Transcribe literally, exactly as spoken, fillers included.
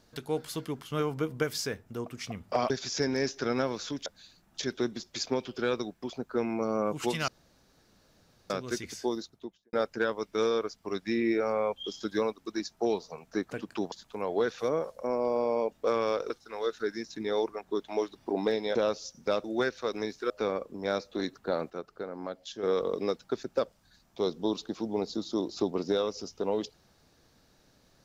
Такова постъпило писмо в БФС, да уточним. А БФС не е страна в случая, че той без писмото трябва да го пусне към община. Да, тъй като Пловдивската община трябва да разпореди а, стадиона да бъде използван, тъй като това на УЕФА, а, а, на УЕФА е единствения орган, който може да променя част, да, УЕФА, администрата, място и така нататък на матч а, на такъв етап. Тоест Български футболен съюз се съобразява с становище